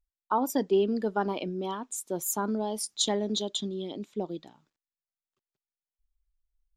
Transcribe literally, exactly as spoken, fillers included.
Außerdem gewann er im März das Sunrise Challenger Turnier in Florida.